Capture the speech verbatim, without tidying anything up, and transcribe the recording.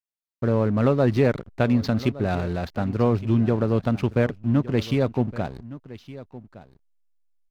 Però el meló del ger, tan insensible a les tendrors d'un llaurador tan sofert, no creixia com cal.